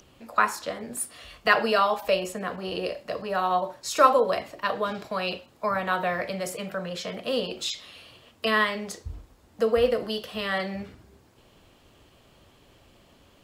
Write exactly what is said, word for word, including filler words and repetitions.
questions that we all face and that we that we all struggle with at one point or another in this information age. And the way that we can